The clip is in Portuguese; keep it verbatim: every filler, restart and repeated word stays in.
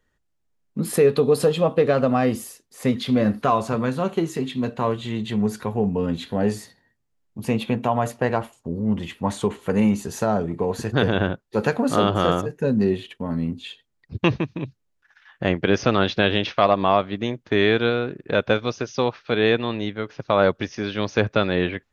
Não sei, eu tô gostando de uma pegada mais sentimental, sabe? Mas não aquele sentimental de, de música romântica, mas um sentimental mais pega fundo, tipo uma sofrência, sabe? Igual o sertanejo. Tô até começando a gostar de Aham. sertanejo ultimamente. É impressionante, né? A gente fala mal a vida inteira, e até você sofrer num nível que você fala, "Ah, eu preciso de um sertanejo